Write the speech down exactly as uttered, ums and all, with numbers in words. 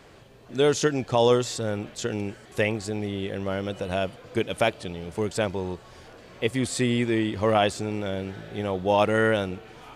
There are certain colors and certain things in the environment that have good effect on you. For example, if you see the horizon and, you know, water and